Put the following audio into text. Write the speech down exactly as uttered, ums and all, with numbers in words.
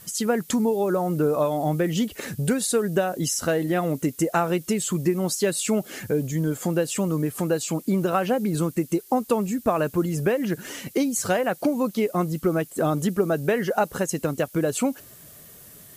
Festival Tomorrowland en, en Belgique. Deux soldats israéliens ont été arrêtés sous dénonciation euh, d'une fondation nommée Fondation Indrajab. Ils ont été entendus par la police belge et Israël a convoqué un diplomate, un diplomate belge après cette interpellation.